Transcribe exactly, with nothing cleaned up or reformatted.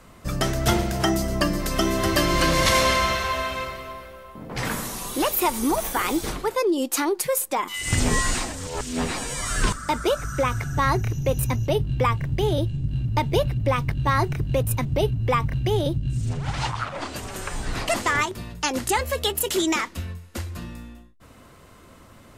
Let's have more fun with a new tongue twister. A big black bug bit a big black bear. A big black bug bit a big black bear. Goodbye, and don't forget to clean up.